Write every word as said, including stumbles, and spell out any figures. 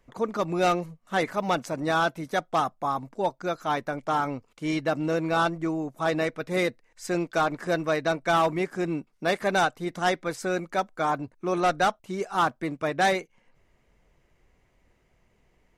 คนเข้าเมืองให้คำมั่นสัญญาที่จะปราบปรามพวกเครือข่ายต่างๆที่ดำเนินงานอยู่ภายในประเทศซึ่งการเคลื่อนไหวดังกล่าวมีขึ้นในขณะที่ไทยเผชิญกับการลดระดับที่อาจเป็นไปได้